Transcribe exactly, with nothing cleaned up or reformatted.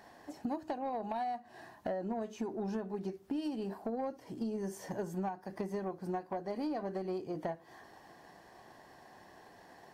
Но второго мая ночью уже будет переход из знака Козерог в знак Водолея. Водолей — это